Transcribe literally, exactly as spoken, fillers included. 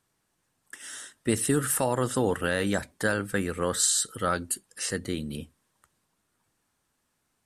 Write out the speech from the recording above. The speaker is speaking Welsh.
Beth yw'r ffordd orau i atal feirws rhag lledaenu?